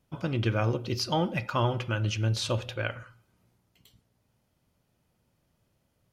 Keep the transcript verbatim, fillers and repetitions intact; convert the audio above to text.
The company developed its own account management software.